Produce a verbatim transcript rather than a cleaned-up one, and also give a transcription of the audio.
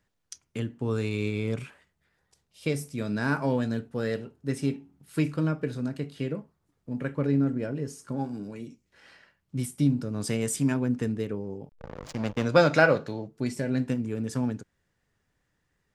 el poder gestionar o en el poder decir, fui con la persona que quiero, un recuerdo inolvidable es como muy distinto, no sé si me hago entender o si me entiendes. Bueno, claro, tú pudiste haberlo entendido en ese momento.